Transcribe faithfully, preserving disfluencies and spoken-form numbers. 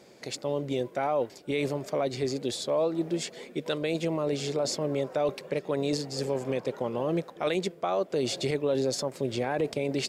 Questão ambiental, e aí vamos falar de resíduos sólidos e também de uma legislação ambiental que preconiza o desenvolvimento econômico, além de pautas de regularização fundiária que ainda